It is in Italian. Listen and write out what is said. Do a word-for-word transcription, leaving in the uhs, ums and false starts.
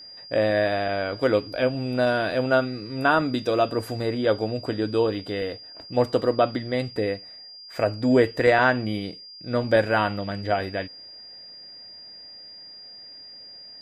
Eh, quello è un, è una- un ambito, la profumeria, comunque gli odori che molto probabilmente fra due o tre anni non verranno mangiati dagli